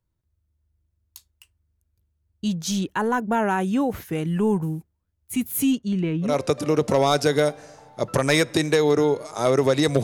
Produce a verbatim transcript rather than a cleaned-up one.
Ìjì alágbára yóò fẹ́ lóru títí ilẹ̀ yóò. അർത്ഥത്തിൽ ഒരു പ്രവാചക പ്രണയത്തിന്റെ ഒരു ഒരു വലിയ